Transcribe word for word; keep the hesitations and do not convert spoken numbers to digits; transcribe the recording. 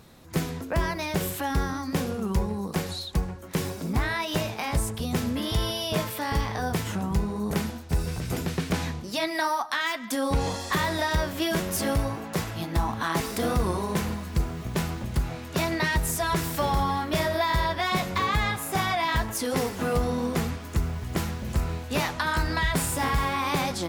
Running from the rules. Now you're asking me if I approve. You know I do. I love you too. You know I do. You're not some formula that I set out to prove. You're on my side. You